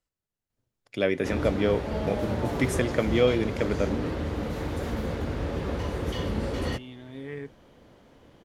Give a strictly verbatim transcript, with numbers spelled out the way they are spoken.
Que la habitación cambió, como un, un píxel cambió y tenés que apretarlo. Sí, no, es